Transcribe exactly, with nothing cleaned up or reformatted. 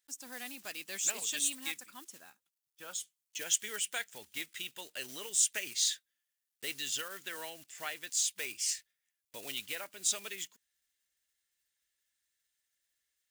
to hurt anybody. There sh- no, it shouldn't even give, have to come to that. Just, just be respectful. Give people a little space. They deserve their own private space. But when you get up in somebody's